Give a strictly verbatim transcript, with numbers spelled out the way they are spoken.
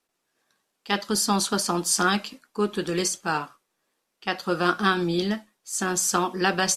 quatre cent soixante-cinq côte de l'Espard, quatre-vingt-un mille cinq cents Labastide